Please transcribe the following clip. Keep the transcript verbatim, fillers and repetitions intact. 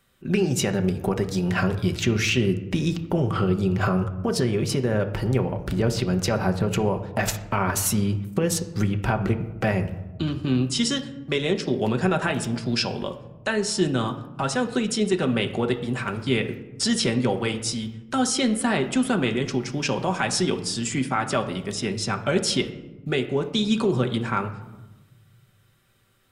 另一家的美国的银行，也就是第一共和银行，或者有一些的朋友比较喜欢叫它叫做 F R C First Republic Bank。嗯哼，其实美联储我们看到它已经出手了，但是呢，好像最近这个美国的银行业之前有危机，到现在就算美联储出手，都还是有持续发酵的一个现象，而且美国第一共和银行